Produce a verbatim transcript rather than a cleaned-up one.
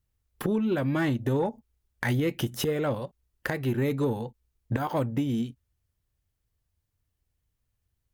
Pul lamaido aye kicelo ka girego dok odi.